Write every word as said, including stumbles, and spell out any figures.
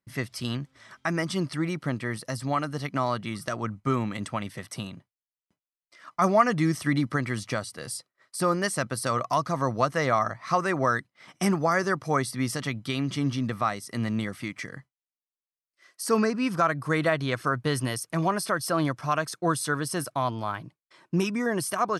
fifteen, I mentioned three D printers as one of the technologies that would boom in twenty fifteen. I want to do three D printers justice, so in this episode, I'll cover what they are, how they work, and why they're poised to be such a game-changing device in the near future. So maybe you've got a great idea for a business and want to start selling your products or services online. Maybe you're an established